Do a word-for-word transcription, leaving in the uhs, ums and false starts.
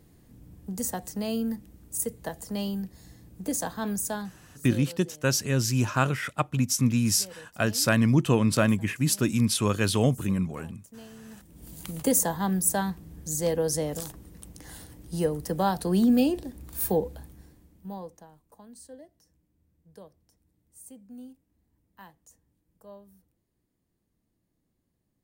berichtet, dass er sie harsch abblitzen ließ, als seine Mutter und seine Geschwister ihn zur Raison bringen wollen. Jew tibatu e-mail fuq malta consulate dot sydney at gov